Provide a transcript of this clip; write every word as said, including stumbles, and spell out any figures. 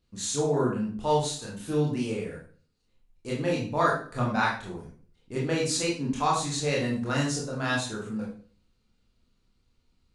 soared and pulsed and filled the air. It made Bart come back to him. It made Satan toss his head and glance at the master from the